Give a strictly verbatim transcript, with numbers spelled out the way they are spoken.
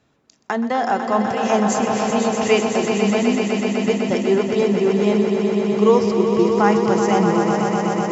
Under a comprehensive free trade agreement with the European Union, growth would be five percent.